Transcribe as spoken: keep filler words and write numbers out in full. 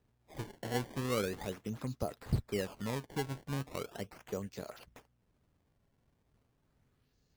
All three has been compared to a small previous metal at this juncture.